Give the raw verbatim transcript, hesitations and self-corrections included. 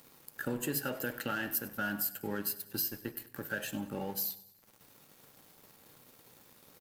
Coaches help their clients advance towards specific professional goals.